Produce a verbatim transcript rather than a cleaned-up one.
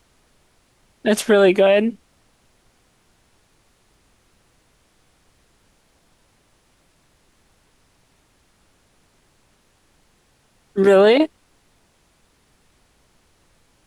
That's really good. Really?